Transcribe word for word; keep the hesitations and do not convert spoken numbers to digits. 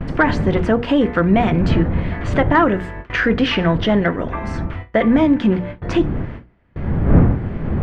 express that it's okay for men to step out of traditional gender roles, that men can take